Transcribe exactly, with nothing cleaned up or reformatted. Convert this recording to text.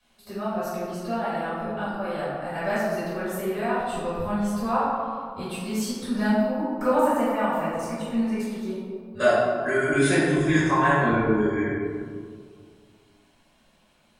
Justement parce que l'histoire, elle est un peu incroyable. À la base, vous êtes wholesaler, tu reprends l'histoire et tu décides tout d'un coup. Comment ça s'est fait en fait? Est-ce que tu peux nous expliquer? Bah, le, le fait d'ouvrir quand même euh,